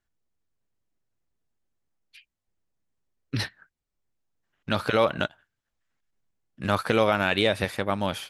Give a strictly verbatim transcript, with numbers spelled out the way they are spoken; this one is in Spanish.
No es que lo, no, no es que lo ganarías, es que vamos.